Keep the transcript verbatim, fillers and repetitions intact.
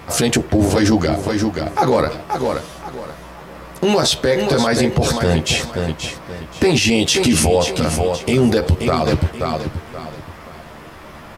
frente o povo vai julgar, vai julgar. Agora, agora, agora. Um aspecto um é mais importante. mais importante. Tem gente Tem que gente vota que em um deputado. Em um deputado.